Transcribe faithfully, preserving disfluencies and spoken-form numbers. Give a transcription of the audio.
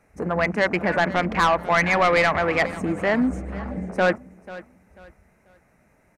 in the winter because I'm from California where we don't really get seasons. So it's